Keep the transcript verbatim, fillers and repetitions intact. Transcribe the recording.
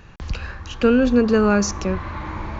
что нужно для ласки